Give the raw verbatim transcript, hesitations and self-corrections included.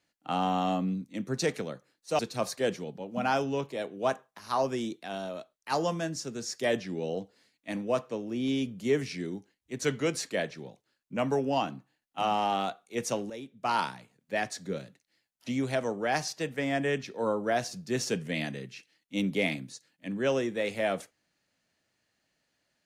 um, in particular. So it's a tough schedule. But when I look at what how the uh, elements of the schedule and what the league gives you, it's a good schedule. Number one, uh, it's a late bye. That's good. Do you have a rest advantage or a rest disadvantage in games? And really, they have